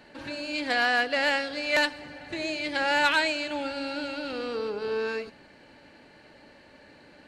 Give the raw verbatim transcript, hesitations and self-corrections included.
فيها لاغية فيها عين